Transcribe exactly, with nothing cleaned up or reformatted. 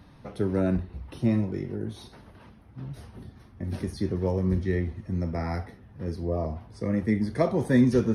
to run cantilevers. And you can see the roller majig in the back as well. So anything, a couple things of the